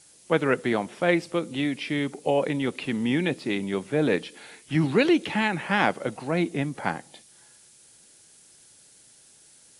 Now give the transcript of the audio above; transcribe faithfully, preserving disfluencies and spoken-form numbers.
whether it be on Facebook, YouTube, or in your community, in your village, you really can have a great impact.